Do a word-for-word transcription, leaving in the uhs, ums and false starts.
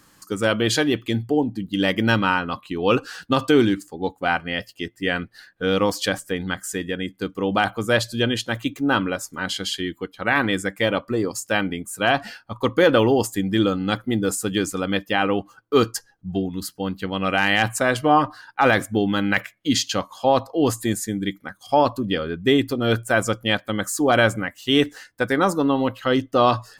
közelbe, és egyébként pontügyileg nem állnak jól, na tőlük fogok várni egy-két ilyen Ross Chastaint megszégyenítő próbálkozást, ugyanis nekik nem lesz más esélyük, hogyha ránézek erre a playoff standingsre, akkor például Austin Dillonnak mindössze a győzelemért járó öt bónuszpontja van a rájátszásban, Alex Bowmannek is csak hat, Austin Cindricnek hat, ugye, hogy a Dayton ötszázat nyerte, meg Suáreznek hét, tehát én azt gondolom, hogy ha itt a